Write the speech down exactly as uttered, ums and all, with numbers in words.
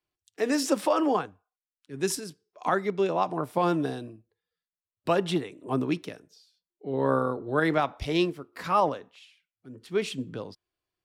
And this is a fun one. This is arguably a lot more fun than budgeting on the weekends or worrying about paying for college and tuition bills.